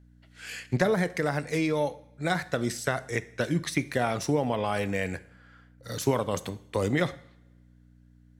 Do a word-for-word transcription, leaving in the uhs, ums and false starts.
Niin tällä hetkellähän ei ole nähtävissä, että yksikään suomalainen suoratoistotoimija